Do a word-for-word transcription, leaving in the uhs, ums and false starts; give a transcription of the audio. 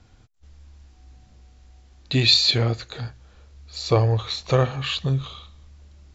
десятка самых страшных